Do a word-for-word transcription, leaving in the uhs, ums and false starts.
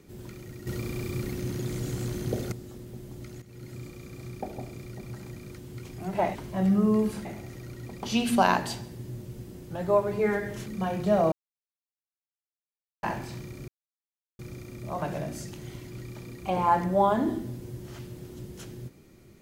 Okay, and move G flat. I'm gonna go over here, my do. Oh my goodness. Add one.